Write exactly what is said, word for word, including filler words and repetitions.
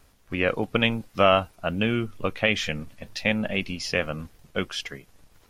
We are opening the a new location at ten eighty-seven Oak Street.